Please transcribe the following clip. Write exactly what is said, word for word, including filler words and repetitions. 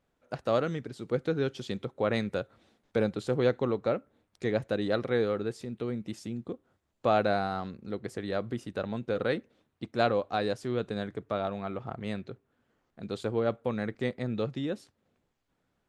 Hasta ahora mi presupuesto es de ochocientos cuarenta, pero entonces voy a colocar que gastaría alrededor de ciento veinticinco para mm, lo que sería visitar Monterrey. Y claro, allá sí voy a tener que pagar un alojamiento. Entonces voy a poner que en dos días